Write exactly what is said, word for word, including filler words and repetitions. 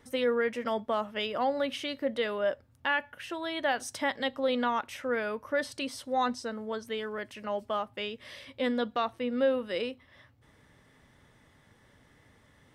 the original Buffy. Only she could do it. Actually, that's technically not true. Kristy Swanson was the original Buffy in the Buffy movie.